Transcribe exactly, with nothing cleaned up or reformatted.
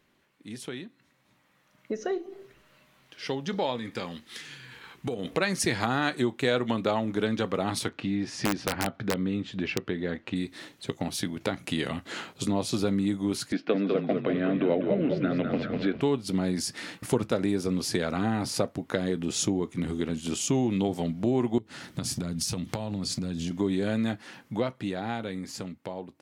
Isso aí. Isso aí. Show de bola, então. Bom, para encerrar, eu quero mandar um grande abraço aqui, Cissa, rapidamente, deixa eu pegar aqui, se eu consigo, tá aqui, ó. Os nossos amigos que estão nos acompanhando, alguns, né, não consigo dizer todos, mas Fortaleza, no Ceará, Sapucaia do Sul, aqui no Rio Grande do Sul, Novo Hamburgo, na cidade de São Paulo, na cidade de Goiânia, Guapiara, em São Paulo,